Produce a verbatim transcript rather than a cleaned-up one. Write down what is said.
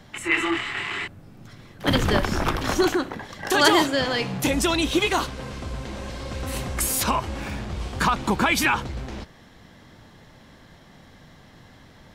What is this? What is it like?